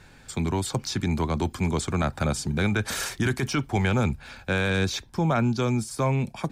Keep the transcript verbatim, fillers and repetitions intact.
순으로 섭취 빈도가 높은 것으로 나타났습니다. 그런데 이렇게 쭉 보면은 식품 안전성 확